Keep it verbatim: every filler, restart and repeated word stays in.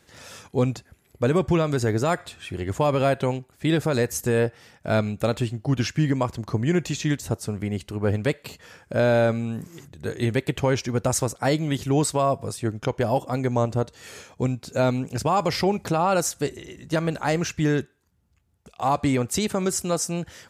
Und bei Liverpool haben wir es ja gesagt, schwierige Vorbereitung, viele Verletzte, ähm, dann natürlich ein gutes Spiel gemacht im Community Shield, hat so ein wenig drüber hinweg ähm, hinweggetäuscht über das, was eigentlich los war, was Jürgen Klopp ja auch angemahnt hat. Und ähm, es war aber schon klar, dass wir, die haben in einem Spiel A, B und C vermissen lassen